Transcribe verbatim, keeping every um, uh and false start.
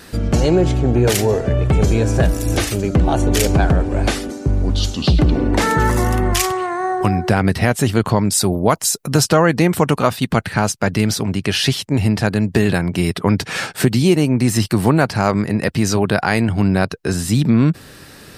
An image can be a word, it can be a sentence, it can be possibly a paragraph. What's the story? Und damit herzlich willkommen zu What's the Story, dem Fotografie-Podcast, bei dem es um die Geschichten hinter den Bildern geht. Und für diejenigen, die sich gewundert haben, in Episode hundertsieben